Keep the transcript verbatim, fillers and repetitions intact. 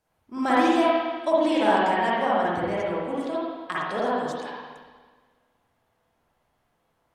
María obliga a Kanako a mantenerlo oculto a toda costa.